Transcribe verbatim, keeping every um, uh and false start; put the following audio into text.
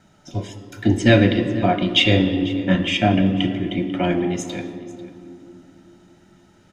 of the Conservative Party chairman and shadow deputy prime minister.